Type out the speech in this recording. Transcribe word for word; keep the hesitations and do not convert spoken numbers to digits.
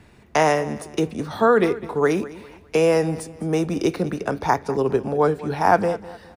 And if you've heard it, great. And maybe it can be unpacked a little bit more. If you haven't,